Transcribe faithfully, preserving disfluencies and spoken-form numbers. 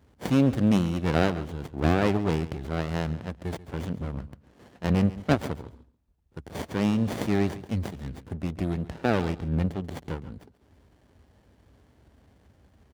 It seemed to me that I was as wide awake as I am at this present moment, and impressible that the strange series of incidents could be due entirely to mental disturbance.